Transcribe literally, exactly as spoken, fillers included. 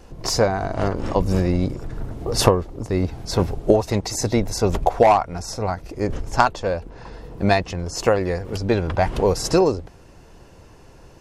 Uh, of the sort of the sort of authenticity, the sort of the quietness. Like it's hard to imagine Australia was a bit of a back, well, still is.